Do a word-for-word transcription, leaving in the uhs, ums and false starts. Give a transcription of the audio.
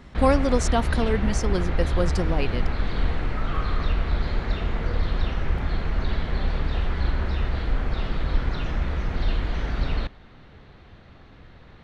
Poor little stuff-colored Miss Elizabeth was delighted.